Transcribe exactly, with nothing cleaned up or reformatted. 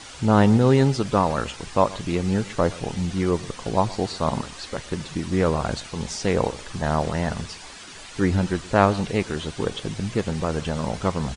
Nine millions of dollars were thought to be a mere trifle in view of the colossal sum expected to be realized from the sale of canal lands, three hundred thousand acres of which had been given by the general government.